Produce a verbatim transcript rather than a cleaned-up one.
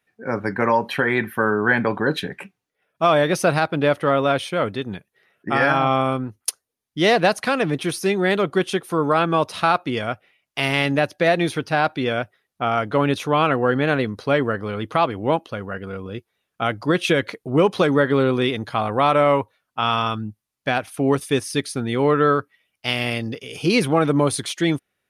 uh, the good old trade for Randal Grichuk. Oh, I guess that happened after our last show, didn't it? Yeah. Um, yeah, that's kind of interesting. Randal Grichuk for Raimel Tapia, and that's bad news for Tapia uh, going to Toronto, where he may not even play regularly. He probably won't play regularly. Uh, Grichuk will play regularly in Colorado, um, bat fourth, fifth, sixth in the order, and he is one of the most extreme